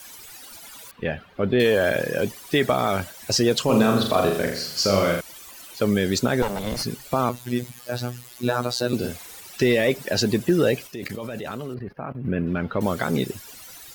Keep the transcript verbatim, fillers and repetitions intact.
Ja, og det er, det er bare, altså jeg tror nærmest bare det er facts. Så øh, som øh, vi snakkede om, bare fordi altså, lærer dig selv det. Det er ikke, altså det bider ikke, det kan godt være det er anderledes i starten, men man kommer i gang i det.